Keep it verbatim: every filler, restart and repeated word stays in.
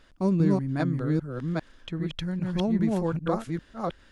Only remember her to return home before dark.